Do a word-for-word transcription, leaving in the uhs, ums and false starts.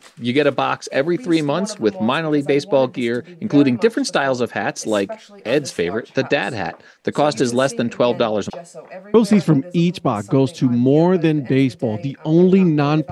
You get a box every three months with minor league baseball gear, including different styles of hats like Ed's favorite, the dad hat. The cost is less than twelve dollars. Proceeds from each box goes to More Than Baseball, the only non